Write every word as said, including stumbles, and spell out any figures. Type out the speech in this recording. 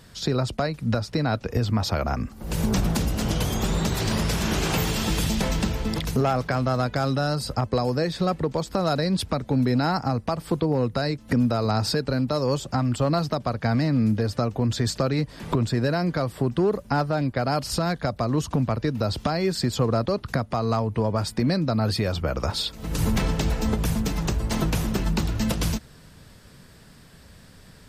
si l'espai destinat és massa gran. L'alcalde de Caldes aplaudeix la proposta d'Arenys per combinar el parc fotovoltaic de la C trenta-dos amb zones d'aparcament. Des del consistori consideren que el futur ha d'encarar-se cap a l'ús compartit d'espais i, sobretot, cap a l'autoabastiment d'energies verdes.